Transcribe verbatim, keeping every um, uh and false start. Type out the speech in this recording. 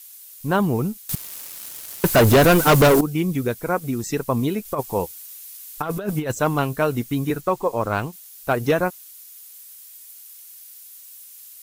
Namun, ketajaran Abah Udin juga kerap diusir pemilik toko. Abah biasa mangkal di pinggir toko orang, tak jarang